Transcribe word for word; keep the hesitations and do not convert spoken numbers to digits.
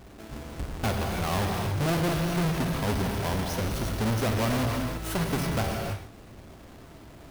As of now, more than twenty thousand armed service systems are running satisfactory.